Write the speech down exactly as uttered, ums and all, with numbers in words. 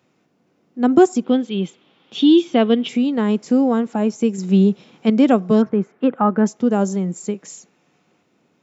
number sequence is T seven three nine two one five six V and date of birth is eight August two thousand and six